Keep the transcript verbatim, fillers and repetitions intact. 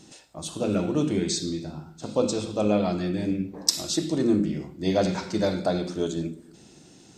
소달락으로 되어 있습니다. 첫 번째 소달락 안에는 씨 뿌리는 비유, 네 가지 각기 다른 땅에 부려진